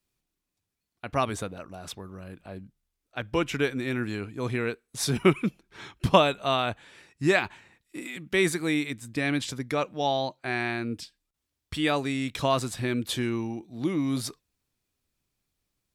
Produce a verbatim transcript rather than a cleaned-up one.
I probably said that last word right. I I butchered it in the interview. You'll hear it soon. But uh, yeah, it, basically it's damage to the gut wall, and P L E causes him to lose